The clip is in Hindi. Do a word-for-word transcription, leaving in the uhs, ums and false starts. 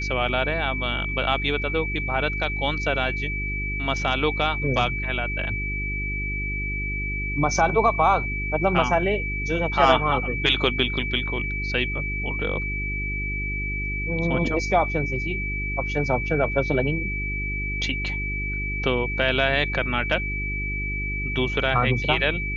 सवाल आ रहा है। आप आप ये बता दो कि भारत का कौन सा राज्य मसालों का बाग कहलाता है? मसालों का बाग मतलब हाँ मसाले जो सबसे हाँ ज्यादा वहां हाँ होते हैं। बिल्कुल बिल्कुल बिल्कुल सही बात बोल रहे हो आप। हम्म, सोचो। इसके ऑप्शन है जी। ऑप्शन ऑप्शन ऑप्शन तो लगेंगे। ठीक है, तो पहला है कर्नाटक, दूसरा हाँ है दूसरा केरल,